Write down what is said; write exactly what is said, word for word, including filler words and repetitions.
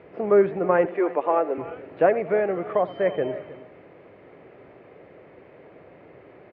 Some moves in the main field behind them. Jamie Vernon across second.